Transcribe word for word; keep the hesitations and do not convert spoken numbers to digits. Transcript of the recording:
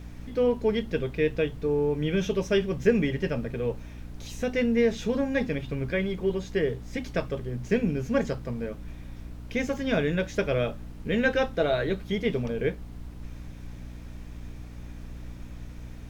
と小切手と携帯と身分証と財布を全部入れてたんだけど、喫茶店で商談相手の人迎えに行こうとして席立った時に全部盗まれちゃったんだよ。警察には連絡したから、連絡あったらよく聞いていてもらえる？